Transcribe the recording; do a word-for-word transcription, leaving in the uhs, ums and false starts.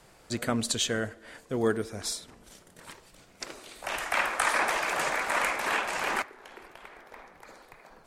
as he comes to share the word with us.